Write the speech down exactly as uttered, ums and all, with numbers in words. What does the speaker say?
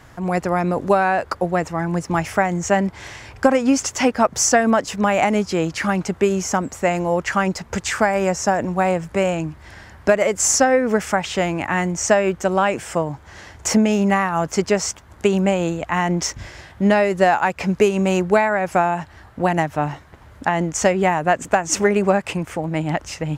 And whether I'm at work or whether I'm with my friends, and God, it used to take up so much of my energy trying to be something or trying to portray a certain way of being. But it's so refreshing and so delightful to me now to just be me and know that I can be me wherever, whenever. And so yeah, that's, that's really working for me actually.